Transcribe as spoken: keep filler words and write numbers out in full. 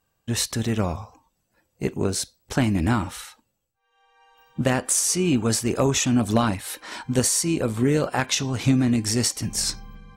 understood it all. It was plain enough. That sea was the ocean of life, the sea of real, actual human existence.